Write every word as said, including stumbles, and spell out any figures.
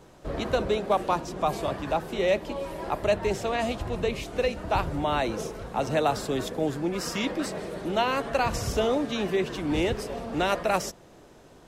E também com a participação aqui da FIEC, a pretensão é a gente poder estreitar mais as relações com os municípios na atração de investimentos, na atração